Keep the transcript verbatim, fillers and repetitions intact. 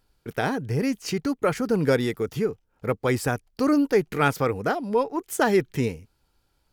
दर्ता धेरै छिटो प्रशोधन गरिएको थियो र पैसा तुरुन्तै ट्रान्सफर हुँदा म उत्साहित थिएँ।